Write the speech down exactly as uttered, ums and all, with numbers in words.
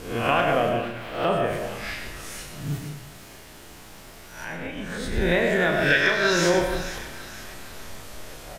talk about this. Okay. I think you can see the engine up there. I don't really know.